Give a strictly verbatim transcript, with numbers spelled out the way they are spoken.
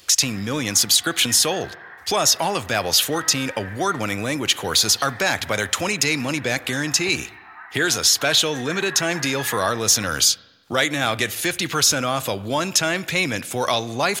sixteen million subscriptions sold. Plus, all of Babbel's fourteen award-winning language courses are backed by their twenty-day money-back guarantee. Here's a special limited-time deal for our listeners. Right now, get fifty percent off a one-time payment for a lifetime